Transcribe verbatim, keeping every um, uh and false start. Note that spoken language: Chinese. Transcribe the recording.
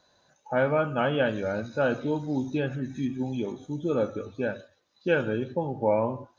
台湾男演员在多部电视剧中有出色的表现，现为凤凰